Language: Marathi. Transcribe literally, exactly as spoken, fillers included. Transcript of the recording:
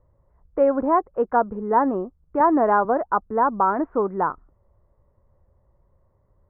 तेवढ्यात एका भिल्लाने त्या नरावर आपला बाण सोडला.